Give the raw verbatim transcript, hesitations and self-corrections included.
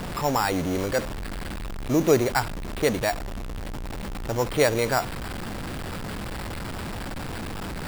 เข้ามาอยู่ดีมันก็รู้ตัวทีอ่ะเครียดอีกแล้วแต่พอเครียดนี้ก็